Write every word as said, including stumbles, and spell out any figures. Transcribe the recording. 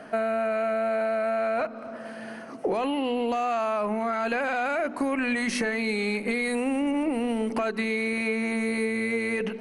والله على كل شيء قدير.